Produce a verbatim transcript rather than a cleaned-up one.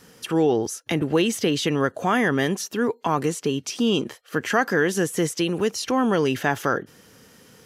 rules and way station requirements through August eighteenth for truckers assisting with storm relief efforts.